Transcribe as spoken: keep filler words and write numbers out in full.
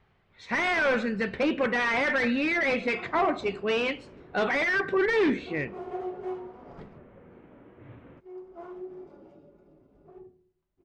Thousands of people die every year as a consequence of air pollution.